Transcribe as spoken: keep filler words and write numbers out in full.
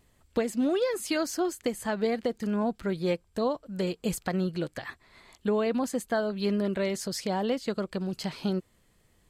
Pues muy ansiosos de saber de tu nuevo proyecto de Hispaníglota. Lo hemos estado viendo en redes sociales. Yo creo que mucha gente